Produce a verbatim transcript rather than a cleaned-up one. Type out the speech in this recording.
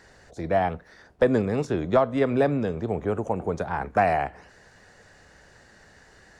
สีแดงเป็นหนึ่งในหนังสือยอดเยี่ยมเล่มหนึ่งที่ผมคิดว่าทุกคนควรจะอ่านแต่